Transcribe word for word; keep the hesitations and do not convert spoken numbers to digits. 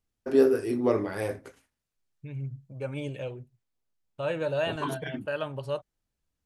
بيبدأ يكبر معاك. جميل قوي. طيب يا لا، انا فعلا انبسطت.